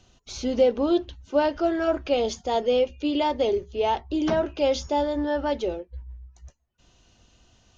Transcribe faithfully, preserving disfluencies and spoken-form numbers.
Su debut fue con la Orquesta de Filadelfia y la Orquesta de Nueva York.